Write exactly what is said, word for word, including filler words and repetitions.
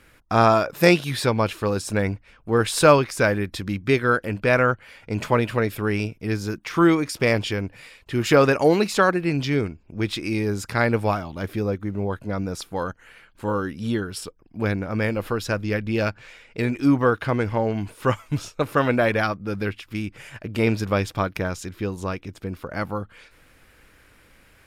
Uh, thank you so much for listening. We're so excited to be bigger and better in twenty twenty-three. It is a true expansion to a show that only started in June, which is kind of wild. I feel like we've been working on this for for years. When Amanda first had the idea in an Uber coming home from from a night out that there should be a games advice podcast, it feels like it's been forever.